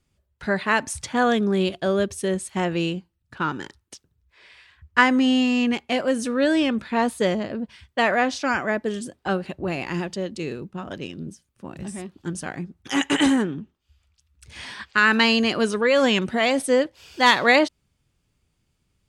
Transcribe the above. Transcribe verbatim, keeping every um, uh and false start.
perhaps tellingly ellipsis heavy comment. I mean, it was really impressive that restaurant representatives. Okay, wait, I have to do Paula Deen's voice. Okay. I'm sorry. I mean, it was really impressive that restaurant